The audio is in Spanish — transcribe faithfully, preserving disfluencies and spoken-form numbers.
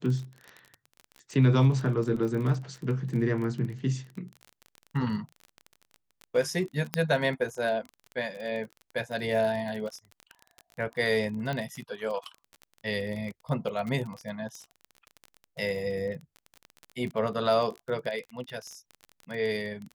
pues si nos vamos a los de los demás, pues creo que tendría más beneficio. Hmm. Pues sí, yo, yo también pesa, pe, eh, pensaría en algo así. Creo que no necesito yo eh, controlar mis emociones. Eh, y por otro lado, creo que hay muchas eh,